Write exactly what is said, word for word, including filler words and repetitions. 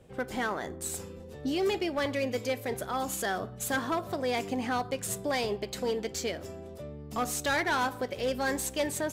propellants. You may be wondering the difference also, so hopefully I can help explain between the two. I'll start off with Avon Skin So